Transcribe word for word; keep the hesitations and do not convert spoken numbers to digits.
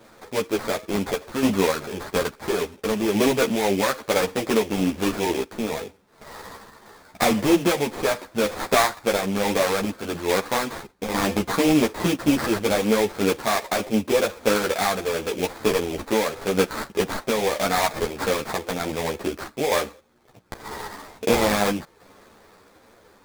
split this up into three drawers instead of two. It'll be a little bit more work, but I think it'll be visually appealing. I did double check the stock that I milled already for the drawer front, and between the two pieces that I milled for the top, I can get a third out of there that will fit in these drawers. So that's, it's still an option, so it's something I'm going to explore. And